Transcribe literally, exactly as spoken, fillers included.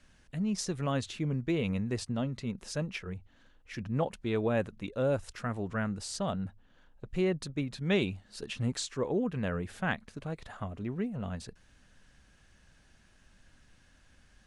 Any civilized human being in this nineteenth century should not be aware that the Earth travelled round the Sun appeared to be to me such an extraordinary fact that I could hardly realise it.